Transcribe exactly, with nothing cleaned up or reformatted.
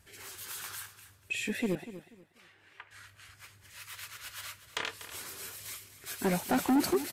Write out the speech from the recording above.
Je fais le vrai. Alors par contre,